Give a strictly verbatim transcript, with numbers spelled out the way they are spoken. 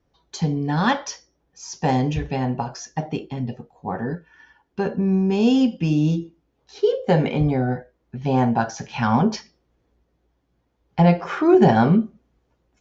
to not spend your Van bucks at the end of a quarter, but maybe keep them in your Van bucks account and accrue them